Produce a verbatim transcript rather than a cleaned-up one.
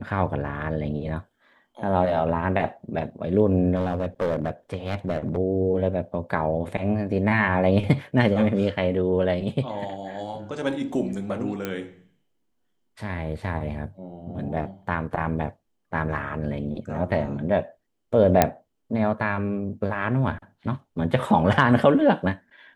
เข้ากับร้านอะไรอย่างนี้เนาะอ๋อถ้าเราจะเอาร้านแบบแบบวัยรุ่นเราไปเปิดแบบแจ๊สแบบบูแล้วแบบเก่าๆแฟรงค์ซินติน่าอะไรอย่างนี้น่าจะไม่มีใครดูอะไรอย่างนี้ อ๋อก็จะเป็นอีกกลุ่มหนึ่งมาดูเลยใช่ใช่ครับอ๋เหมือนแบบอตามตามแบบตามร้านอะไรอย่างนี้แล้วแต่ตามร้านเหมือนแบบเปิดแบบแนวตามร้านว่ะเนาะเหมือนเจ้าของร้านเขาเลือกนะ